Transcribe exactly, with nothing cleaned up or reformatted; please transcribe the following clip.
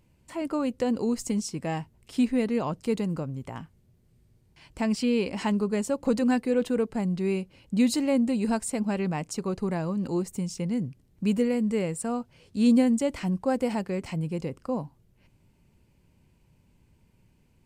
살고 있던 오스틴 씨가 기회를 얻게 된 겁니다. 당시 한국에서 고등학교를 졸업한 뒤 뉴질랜드 유학 생활을 마치고 돌아온 오스틴 씨는 미들랜드에서 이 년제 단과대학을 다니게 됐고